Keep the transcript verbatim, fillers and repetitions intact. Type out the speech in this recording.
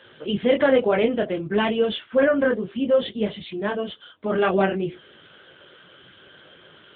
y cerca de cuarenta templarios fueron reducidos y asesinados por la guarnición.